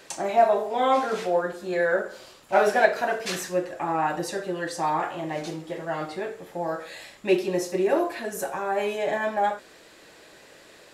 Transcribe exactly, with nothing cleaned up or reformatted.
I have a longer board here. I was going to cut a piece with uh, the circular saw, and I didn't get around to it before making this video because I am not